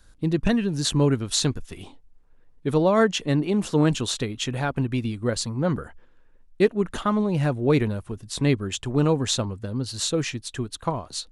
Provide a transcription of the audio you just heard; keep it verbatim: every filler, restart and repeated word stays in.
Independent of this motive of sympathy, if a large and influential state should happen to be the aggressing member, it would commonly have weight enough with its neighbors to win over some of them as associates to its cause.